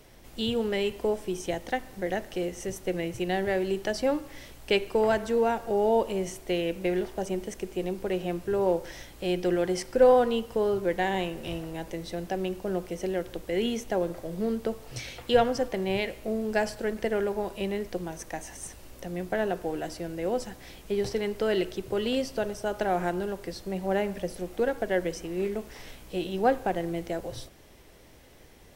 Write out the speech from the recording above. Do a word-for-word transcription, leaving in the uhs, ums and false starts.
y un médico fisiatra, ¿verdad? Que es este, medicina de rehabilitación, que coadyuva o este, ve los pacientes que tienen, por ejemplo, eh, dolores crónicos, ¿verdad? En, en atención también con lo que es el ortopedista o en conjunto. Y vamos a tener un gastroenterólogo en el Tomás Casas, también para la población de Osa. Ellos tienen todo el equipo listo, han estado trabajando en lo que es mejora de infraestructura para recibirlo eh, igual para el mes de agosto.